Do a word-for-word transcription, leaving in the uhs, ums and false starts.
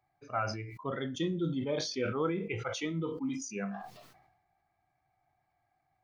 frasi, correggendo diversi errori e facendo pulizia.